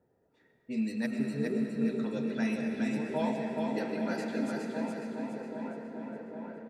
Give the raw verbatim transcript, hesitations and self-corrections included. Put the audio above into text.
In the next clip, we'll cover playing a main part, the questions.